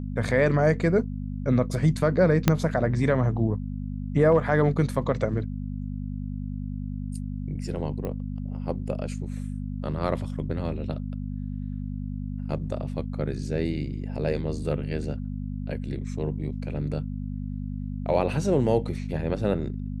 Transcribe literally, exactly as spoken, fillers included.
تخيل معايا كده انك صحيت فجأة لقيت نفسك على جزيرة مهجورة. ايه اول حاجة ممكن تفكر تعملها؟ جزيرة مهجورة. هبدأ أشوف أنا هعرف أخرج منها ولا لأ. هبدأ أفكر إزاي هلاقي مصدر غذاء، أكلي وشربي والكلام ده، أو على حسب الموقف. يعني مثلا